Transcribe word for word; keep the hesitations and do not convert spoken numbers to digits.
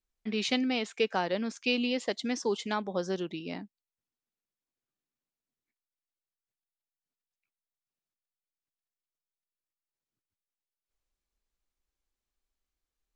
Condition में इसके कारण उसके लिए सच में सोचना बहुत ज़रूरी है।